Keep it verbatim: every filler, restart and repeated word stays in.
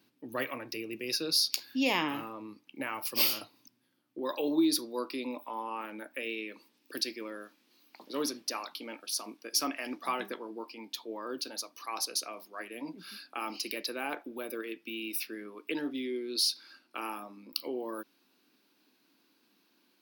write on a daily basis. Yeah. Um, now, from a, we're always working on a particular, there's always a document or some, some end product that we're working towards, and it's a process of writing mm-hmm. um, to get to that, whether it be through interviews um, or